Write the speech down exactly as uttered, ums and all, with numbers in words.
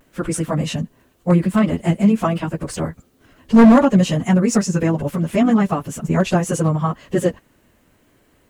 for priestly formation, or you can find it at any fine Catholic bookstore. To learn more about the mission and the resources available from the Family Life Office of the Archdiocese of Omaha, visit